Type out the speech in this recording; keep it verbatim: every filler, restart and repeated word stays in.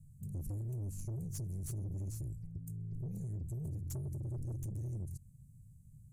If you're having the shreds of your foundation, we are going to talk about that today.